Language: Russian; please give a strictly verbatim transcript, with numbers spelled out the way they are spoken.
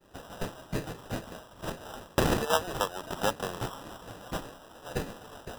Как будет готовить?